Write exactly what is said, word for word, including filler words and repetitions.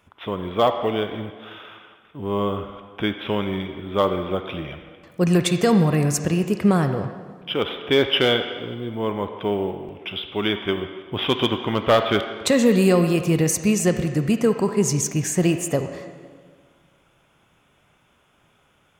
coni Zapolje in v tej coni zadaj za Klijem. Odločitev morajo sprejeti kmalu. Čas teče, mi moramo to čez poletje vso to dokumentacijo. Če želijo ujeti razpis za pridobitev kohezijskih sredstev,